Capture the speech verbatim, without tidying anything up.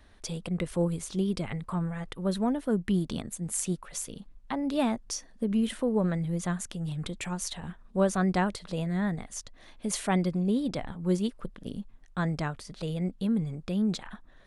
taken before his leader and comrade was one of obedience and secrecy. And yet, the beautiful woman who was asking him to trust her was undoubtedly in earnest. His friend and leader was equally, undoubtedly, in imminent danger.